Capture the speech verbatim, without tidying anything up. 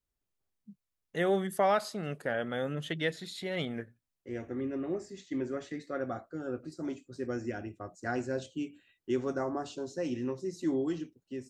Eu ouvi falar assim, cara, mas eu não cheguei a assistir ainda. É, eu também ainda não assisti, mas eu achei a história bacana, principalmente por ser baseada em fatos reais. Acho que eu vou dar uma chance a ele. Não sei se hoje, porque